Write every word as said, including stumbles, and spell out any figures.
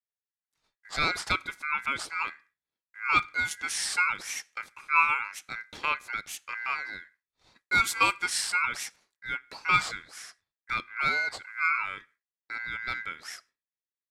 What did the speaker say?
So it's time to find this one. What is the source of quarrels and conflicts among you? Is not the source your pleasures that mold and lie in your members?